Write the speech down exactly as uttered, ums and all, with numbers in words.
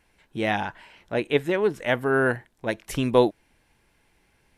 Yeah, like if there was ever like Teamboat